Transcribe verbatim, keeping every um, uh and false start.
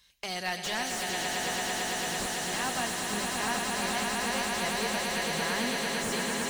Era già sviata, alcune carte lettere che aveva tra le mani.